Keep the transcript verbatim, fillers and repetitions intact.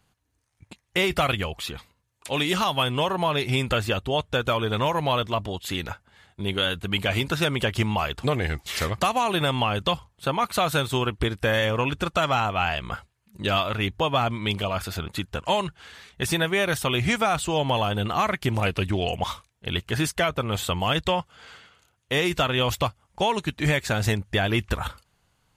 ei tarjouksia. Oli ihan vain normaali hintaisia tuotteita, oli ne normaalit laput siinä. Niin kuin, että mikä hintaisia, mikäkin maito. No niin, selvä. Tavallinen maito, se maksaa sen suurin piirtein eurolitra tai vähän vähemmän. Ja riippuen vähän minkälaista se nyt sitten on. Ja siinä vieressä oli hyvä suomalainen arkimaitojuoma. Eli siis käytännössä maito, ei tarjousta, kolmekymmentäyhdeksän senttiä litra.